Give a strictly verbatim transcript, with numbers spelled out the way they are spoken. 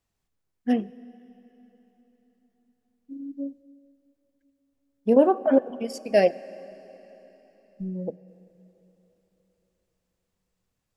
はい。ヨーロッパの旧市街、うん